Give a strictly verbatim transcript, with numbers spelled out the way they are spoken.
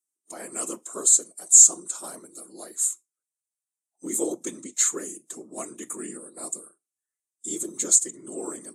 by another person at some time in their life. We've all been betrayed to one degree or another. Even just ignoring an